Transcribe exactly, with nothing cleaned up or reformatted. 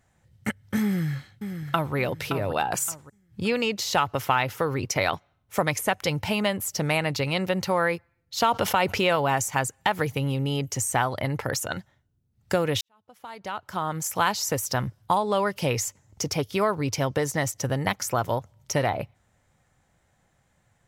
A real P O S. You need Shopify for retail. From accepting payments to managing inventory, Shopify P O S has everything you need to sell in person. Go to shopify.com slash system, all lowercase, to take your retail business to the next level today.